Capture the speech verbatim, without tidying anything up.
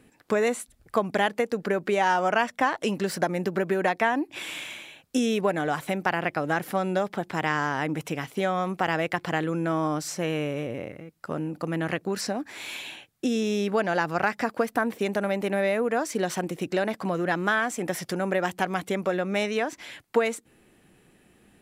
puedes comprarte tu propia borrasca, incluso también tu propio huracán. Y bueno, lo hacen para recaudar fondos, pues para investigación, para becas para alumnos eh, con, con menos recursos. Y bueno, las borrascas cuestan ciento noventa y nueve euros y los anticiclones, como duran más, y entonces tu nombre va a estar más tiempo en los medios, pues